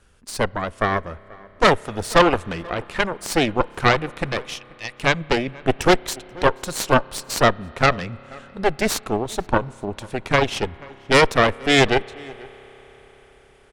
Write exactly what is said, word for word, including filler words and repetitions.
Said my father, Well, for the soul of me, I cannot see what kind of connection there can be betwixt Doctor Slop's sudden coming and a discourse upon fortification, yet I feared it.